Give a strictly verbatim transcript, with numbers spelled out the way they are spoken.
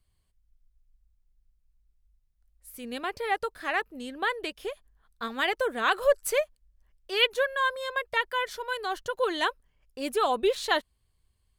সিনেমাটার এত খারাপ নির্মাণ দেখে আমার এত রাগ হচ্ছে! এর জন্য আমি আমার টাকা আর সময় নষ্ট করলাম, এ যে অবিশ্বাস্য!